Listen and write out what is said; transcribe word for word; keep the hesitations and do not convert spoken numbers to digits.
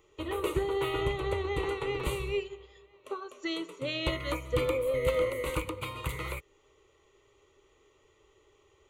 Bosses here to stay.